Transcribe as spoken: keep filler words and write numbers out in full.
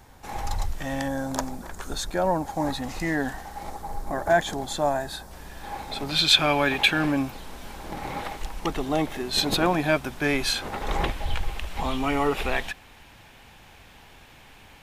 and the scaleron points in here are actual size. So this is how I determine what the length is, since I only have the base on my artifact.